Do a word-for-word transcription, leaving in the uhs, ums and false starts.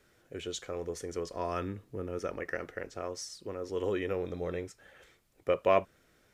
It was just kind of one of those things that was on when I was at my grandparents' house when I was little, you know, in the mornings. But Bob,